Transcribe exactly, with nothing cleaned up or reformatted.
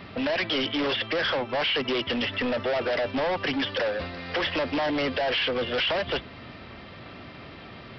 энергии и успехов в вашей деятельности на благо родного Приднестровья. Пусть над нами и дальше возвышается